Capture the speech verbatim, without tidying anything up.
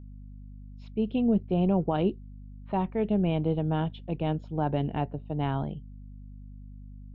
Speaking with Dana White, Thacker demanded a match against Leben at the finale.